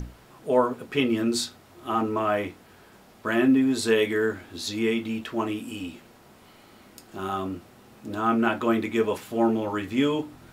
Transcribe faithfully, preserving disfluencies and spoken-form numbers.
or opinions on my brand new Zager Z A D twenty E. Um, now I'm not going to give a formal review